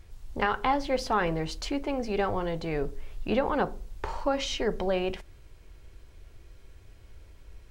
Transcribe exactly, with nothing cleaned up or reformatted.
Now, as you're sawing, there's two things you don't want to do. You don't want to push your blade